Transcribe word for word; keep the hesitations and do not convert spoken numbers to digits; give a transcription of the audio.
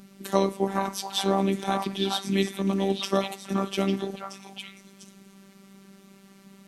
Colorful hats surrounding packages made from an old truck in a jungle.